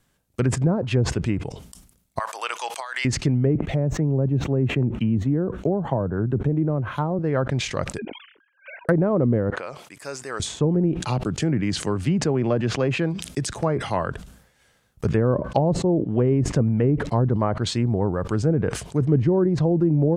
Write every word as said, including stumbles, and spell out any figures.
But it's not just the people. Our political parties can make passing legislation easier or harder depending on how they are constructed. Right now in America, because there are so many opportunities for vetoing legislation, it's quite hard. But there are also ways to make our democracy more representative, with majorities holding more